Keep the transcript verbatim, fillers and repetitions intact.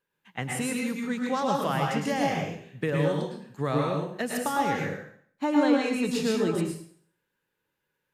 and see if you pre-qualify today. Build, grow, aspire. Hey ladies and cheerleaders.